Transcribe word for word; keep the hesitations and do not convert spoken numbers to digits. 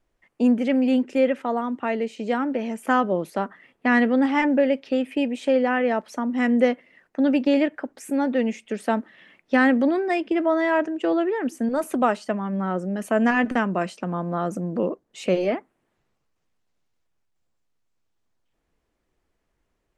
indirim linkleri falan paylaşacağım bir hesap olsa. Yani bunu hem böyle keyfi bir şeyler yapsam hem de bunu bir gelir kapısına dönüştürsem. Yani bununla ilgili bana yardımcı olabilir misin? Nasıl başlamam lazım? Mesela nereden başlamam lazım bu şeye?